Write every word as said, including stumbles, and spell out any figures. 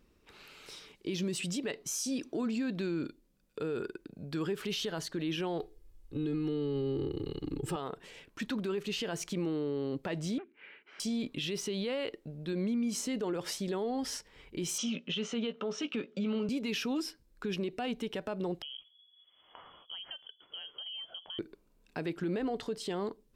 Et je me suis dit, bah, si au lieu de, euh, de réfléchir à ce que les gens ne m'ont... Enfin, plutôt que de réfléchir à ce qu'ils m'ont pas dit, si j'essayais de m'immiscer dans leur silence, et si j'essayais de penser qu'ils m'ont dit des choses que je n'ai pas été capable d'entendre. Avec le même entretien,